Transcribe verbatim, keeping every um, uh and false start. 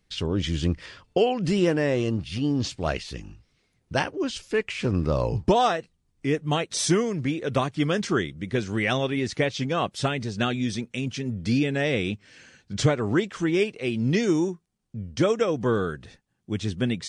dinosaurs using old D N A and gene splicing. That was fiction, though. But it might soon be a documentary because reality is catching up. Scientists now using ancient D N A to try to recreate a new dodo bird, which has been extinct.